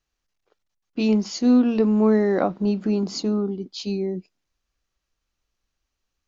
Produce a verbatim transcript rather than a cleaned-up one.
Bíonn súil le muir ach ní bhíonn súil le tír.